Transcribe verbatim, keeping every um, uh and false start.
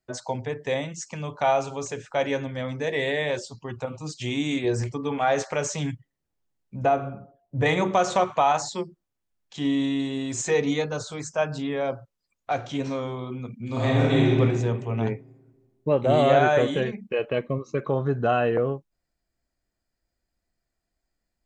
competentes, que no caso você ficaria no meu endereço por tantos dias e tudo mais, para assim, dar bem o passo a passo que seria da sua estadia aqui no, no, no Reino Unido, por exemplo, né? Sim. Pô, da E hora, então tem, aí, tem até como você convidar eu.